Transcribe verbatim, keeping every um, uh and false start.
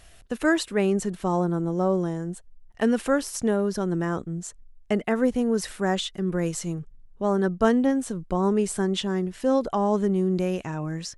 The first rains had fallen on the lowlands, and the first snows on the mountains, and everything was fresh and bracing, while an abundance of balmy sunshine filled all the noonday hours.